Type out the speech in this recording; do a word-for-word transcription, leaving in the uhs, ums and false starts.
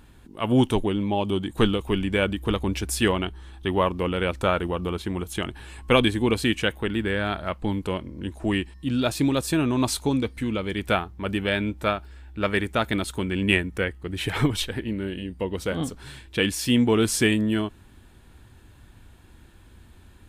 avuto quel modo di, quel, quell'idea di quella concezione riguardo alle realtà, riguardo alle simulazioni. Però di sicuro sì, c'è quell'idea appunto in cui il, la simulazione non nasconde più la verità, ma diventa la verità che nasconde il niente, ecco, diciamo, cioè, in, in poco senso. Mm. Cioè il simbolo, il segno